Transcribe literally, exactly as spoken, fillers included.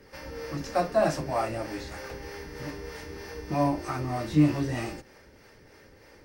ぶつかったらそこは破いちゃう。もうあの腎不全